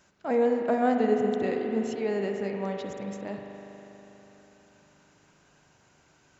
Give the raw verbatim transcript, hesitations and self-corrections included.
Oh, you want, oh, you want to do this instead? You can see whether there's like more interesting stuff.